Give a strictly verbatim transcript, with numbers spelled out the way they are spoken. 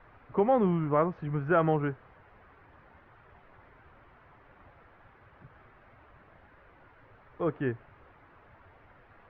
Comment nous, par exemple, si je me faisais à manger? Ok.